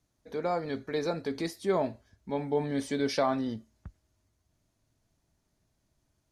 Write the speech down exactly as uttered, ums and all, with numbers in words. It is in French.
Vous faites là une plaisante question, mon bon monsieur de Charny.